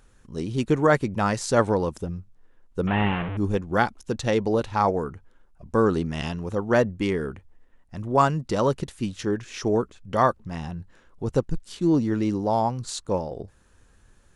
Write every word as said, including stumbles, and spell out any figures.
He could recognize several of them. The man who had rapped the table at Howard, a burly man with a red beard, and one delicate-featured, short, dark man with a peculiarly long skull.